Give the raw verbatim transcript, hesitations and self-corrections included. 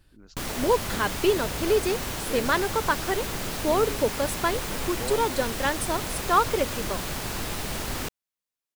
ମୁଁ ଭାବି ନଥିଲି ଯେ ସେମାନଙ୍କ ପାଖରେ ଫୋର୍ଡ ଫୋକସ୍ ପାଇଁ ଖୁଚୁରା ଯନ୍ତ୍ରାଂଶ ଷ୍ଟକ୍‌ରେ ଥିବ।